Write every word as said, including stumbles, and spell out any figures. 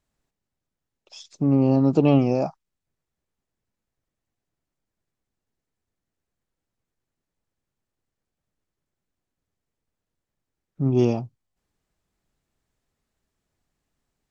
Ni, no tenía ni idea. Yeah.